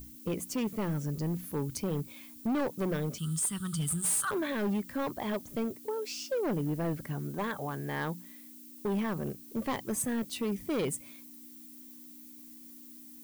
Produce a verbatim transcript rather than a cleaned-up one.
It's two thousand fourteen, not the nineteen seventies, and somehow you can't help think, well, surely we've overcome that one now. We haven't. In fact, the sad truth is,